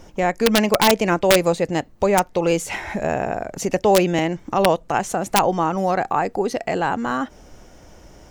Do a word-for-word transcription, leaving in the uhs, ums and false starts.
Ja kyllä mä niin kuin äitinä toivoisin, että ne pojat tulisi äh, sitä toimeen aloittaessaan sitä omaa nuoren aikuisen elämää.